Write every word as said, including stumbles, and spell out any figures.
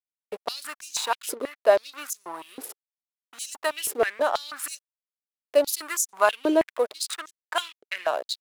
حفاظتی شخص گوٚو تَمہِ وِزِ مایوٗس ییٚلہِ تٔمِس وننہٕ آو زِ تٔمۍ سٕنٛدِس ورمہٕ لٹ کوٹھِس چھُنہٕ کانٛہہ علاج۔